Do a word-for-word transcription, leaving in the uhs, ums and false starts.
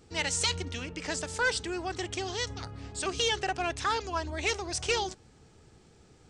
And had a second Dewey because the first Dewey wanted to kill Hitler. So he ended up on a timeline where Hitler was killed